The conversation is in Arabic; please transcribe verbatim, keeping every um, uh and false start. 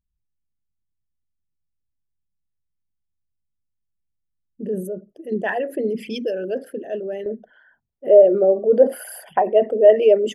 بالضبط. أنت عارف إن في درجات في الألوان آآ موجودة في حاجات غالية مش